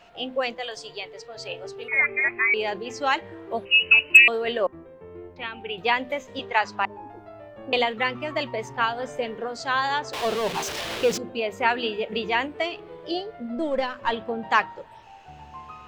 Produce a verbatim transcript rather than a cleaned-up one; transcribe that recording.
en cuenta los siguientes consejos. Primero, la claridad visual o todo el ojo sean brillantes y transparentes. Que las branquias del pescado estén rosadas o rojas, que su piel sea brillante y dura al contacto.